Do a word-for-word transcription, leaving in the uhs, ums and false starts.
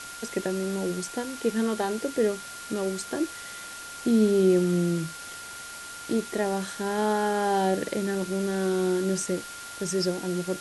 que también me gustan, quizá no tanto, pero me gustan. Y, y trabajar en alguna, no sé, pues eso, a lo mejor